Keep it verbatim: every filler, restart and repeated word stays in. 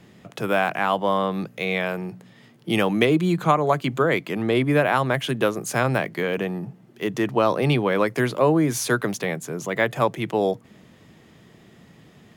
to that album, and you know, maybe you caught a lucky break, and maybe that album actually doesn't sound that good, and it did well anyway. Like, there's always circumstances. Like, I tell people,